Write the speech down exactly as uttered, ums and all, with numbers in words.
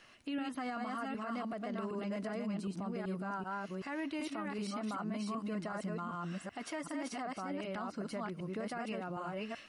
အီရန်ဆိုင်ရာမဟာဗျူဟာနဲ့ပတ်သက်လို့နိုင်ငံခြားရေးဝန်ကြီးပွန်ပေယိုက Heritage Foundation မှာမိန့်ခွန်းပြောကြားစဉ်မှာအချက်ဆက်ချက်ပါတဲ့တောင်းဆိုချက်တွေကိုပြောကြားခဲ့တာပါ